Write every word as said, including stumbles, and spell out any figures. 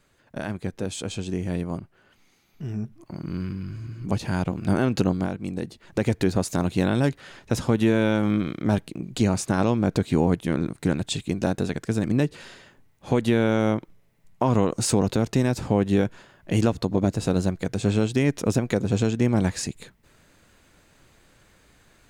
em kettes es es dé hely van. Uh-huh. Um, vagy három, nem, nem tudom már, mindegy. De kettőt használok jelenleg. Tehát, hogy uh, mert kihasználom, mert tök jó, hogy külön egységként lehet ezeket kezelni, mindegy. Hogy uh, arról szól a történet, hogy egy laptopba beteszed az em kettes es es dét, az em kettes es es dé melegszik.